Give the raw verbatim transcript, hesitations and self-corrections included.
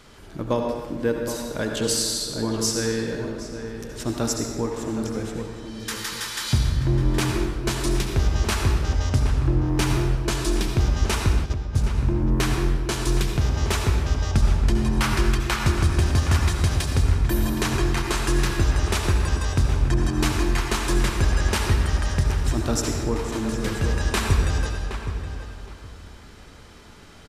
About that, I just I want to say uh, fantastic work from the referee. Fantastic work from the referee.